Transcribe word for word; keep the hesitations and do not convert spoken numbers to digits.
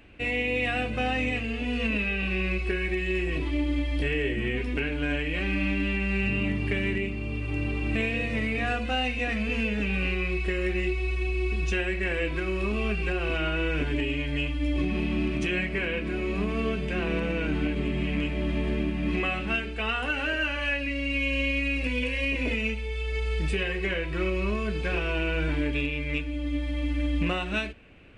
अभयंकरी हे प्रलयंकरी हे अभयंकरी जगदोदारिणी जगदोदारिणी महाकाली जगदोदारिणी महा